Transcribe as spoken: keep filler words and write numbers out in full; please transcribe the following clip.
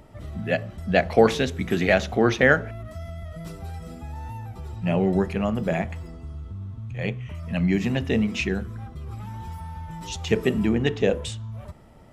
that, that coarseness because he has coarse hair. Now we're working on the back, okay? And I'm using a thinning shear. Just tip it and doing the tips.